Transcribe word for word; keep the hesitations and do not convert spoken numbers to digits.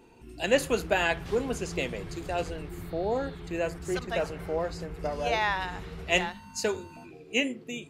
And this was back, when was this game made? two thousand four? two thousand three, Something. two thousand four, seems about right. Yeah. And yeah. so in the